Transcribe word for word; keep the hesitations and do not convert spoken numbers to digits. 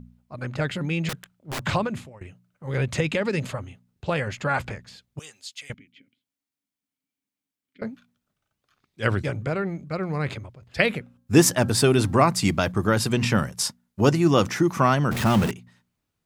Unnamed texter means you're, we're coming for you. We're going to take everything from you. Players, draft picks, wins, championships. Okay? Everything. Again, better, better than what I came up with. Take it. This episode is brought to you by Progressive Insurance. Whether you love true crime or comedy,